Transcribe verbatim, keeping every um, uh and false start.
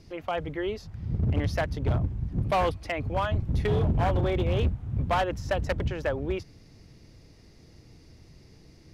eighty-five degrees, and you're set to go. Follows tank one, two, all the way to eight by the set temperatures that we